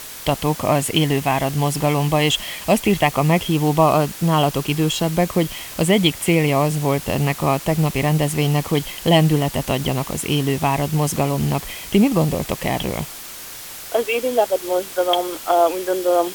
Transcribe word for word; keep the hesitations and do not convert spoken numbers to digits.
tatok az Élővárad mozgalomba, és azt írták a meghívóba a nálatok idősebbek, hogy az egyik célja az volt ennek a tegnapi rendezvénynek, hogy lendületet adjanak az Élővárad mozgalomnak. Ti mit gondoltok erről? Az Élővárad mozgalom uh, úgy gondolom,